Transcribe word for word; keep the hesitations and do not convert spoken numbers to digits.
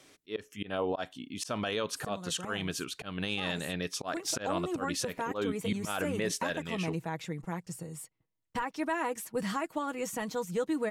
if, you know, like somebody else caught the scream as it was coming in, yes. and it's like We've set on a thirty-second loop, you, you might have missed that initial. Manufacturing practices. Pack your bags with high-quality essentials you'll be wearing.